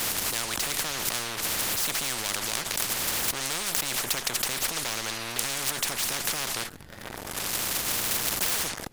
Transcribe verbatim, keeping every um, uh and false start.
Now we take our, our C P U water block, remove the protective tape from the bottom, and never touch that copper.